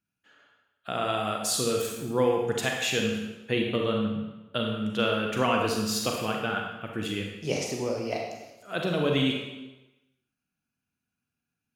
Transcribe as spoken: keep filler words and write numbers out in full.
uh, sort of road protection people and and uh, drivers and stuff like that, I presume. Yes, there were. Yeah. I don't know whether you